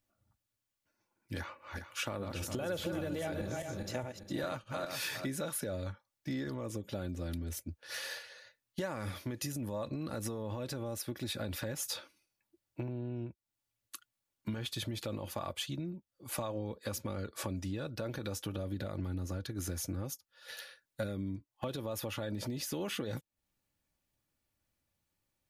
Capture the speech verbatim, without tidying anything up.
Ja, ja, schade. Das ist leider schon wieder leer. Ja, ich sag's ja, die immer so klein sein müssten. Ja, mit diesen Worten, also heute war es wirklich ein Fest, hm, möchte ich mich dann auch verabschieden. Faro, erstmal von dir. Danke, dass du da wieder an meiner Seite gesessen hast. Ähm, heute war es wahrscheinlich nicht so schwer.